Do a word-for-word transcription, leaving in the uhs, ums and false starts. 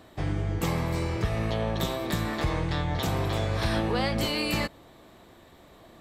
Where do you